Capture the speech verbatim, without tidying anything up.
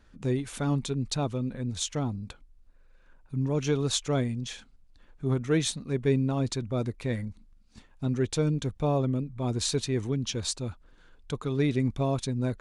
the Fountain Tavern in the Strand, and Roger Lestrange, who had recently been knighted by the King and returned to Parliament by the city of Winchester, took a leading part in their